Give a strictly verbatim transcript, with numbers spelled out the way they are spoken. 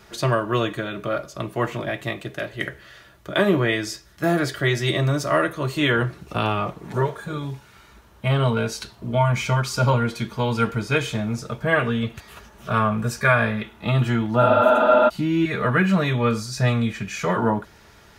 Some are really good, but unfortunately I can't get that here. But anyways, that is crazy. And in this article here, uh, Roku analyst warns short sellers to close their positions. Apparently, um, this guy, Andrew Lev, he originally was saying you should short Roku.